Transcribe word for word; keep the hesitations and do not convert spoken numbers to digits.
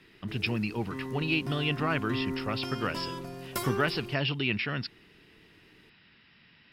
To join the over twenty-eight million drivers who trust Progressive. Progressive Casualty Insurance